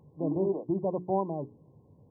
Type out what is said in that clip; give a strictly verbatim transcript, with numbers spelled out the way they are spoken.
Then this, these are the formats